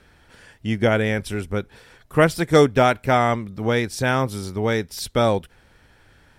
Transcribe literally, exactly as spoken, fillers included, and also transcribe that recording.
you got answers. But Crestaco dot com, the way it sounds is the way it's spelled.